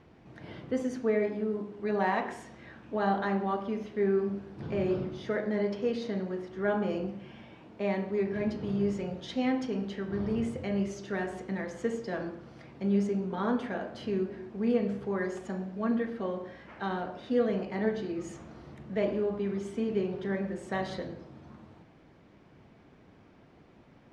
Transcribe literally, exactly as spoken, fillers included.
This is where you relax while I walk you through a short meditation with drumming, and we're going to be using chanting to release any stress in our system and using mantra to reinforce some wonderful uh, healing energies that you will be receiving during the session.